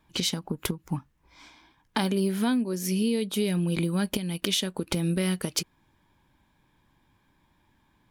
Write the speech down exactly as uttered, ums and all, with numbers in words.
kisha kutupwa. Alivaa ngozi hiyo juu ya mwili wake na kisha kutembea katika